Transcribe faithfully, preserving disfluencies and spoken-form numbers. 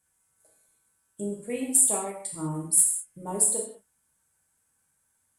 In prehistoric times, most of